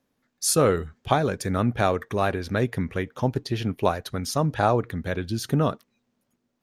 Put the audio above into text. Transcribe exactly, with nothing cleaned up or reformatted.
So, pilots in unpowered gliders may complete competition flights when some powered competitors cannot.